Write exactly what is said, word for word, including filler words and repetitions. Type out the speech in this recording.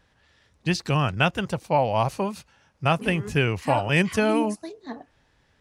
Just gone. Nothing to fall off of. Nothing yeah. to fall how, into. How do you explain that?